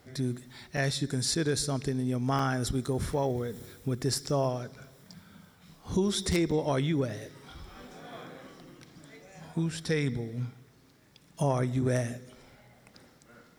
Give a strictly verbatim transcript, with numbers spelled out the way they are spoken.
to ask you to consider something in your mind as we go forward with this thought. Whose table are you at? Whose table are you at?